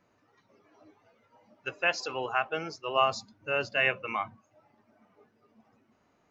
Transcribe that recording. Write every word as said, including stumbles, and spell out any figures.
The festival happens the last Thursday of the month.